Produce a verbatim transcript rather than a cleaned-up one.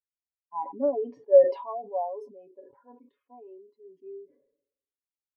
At night, the tall walls made the perfect frame to view